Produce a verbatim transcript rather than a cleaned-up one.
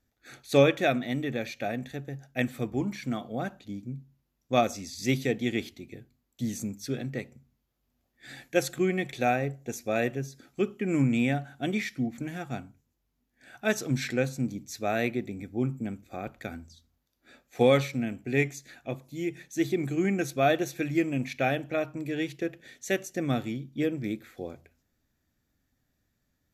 Sollte am Ende der Steintreppe ein verwunschener Ort liegen, war sie sicher die richtige, diesen zu entdecken. Das grüne Kleid des Waldes rückte nun näher an die Stufen heran, als umschlössen die Zweige den gewundenen Pfad ganz. Forschenden Blicks auf die sich im Grün des Waldes verlierenden Steinplatten gerichtet, setzte Marie ihren Weg fort.